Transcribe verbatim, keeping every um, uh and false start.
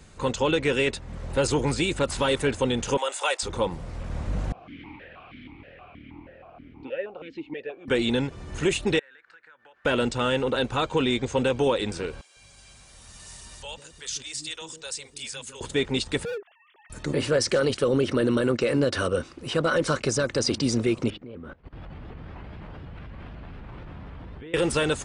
Kontrolle gerät, versuchen Sie verzweifelt von den Trümmern freizukommen. dreiunddreißig Meter über Ihnen flüchten der Elektriker Bob Valentine und ein paar Kollegen von der Bohrinsel. Bob beschließt jedoch, dass ihm dieser Fluchtweg nicht gefällt. Ich weiß gar nicht, warum ich meine Meinung geändert habe. Ich habe einfach gesagt, dass ich diesen Weg nicht nehme. Während seine